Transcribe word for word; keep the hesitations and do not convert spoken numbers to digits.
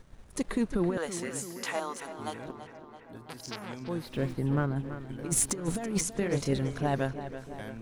Mister Cooper Willis's Tales of Legend, boisterous in manner, is still very spirited and clever.